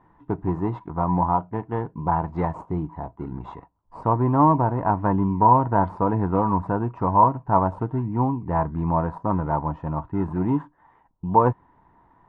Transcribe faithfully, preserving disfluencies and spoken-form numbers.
به پزشک و محقق برجسته‌ای تبدیل میشه. سابینا برای اولین بار در سال هزار و نهصد و چهار توسط یونگ در بیمارستان روانشناختی زوریخ با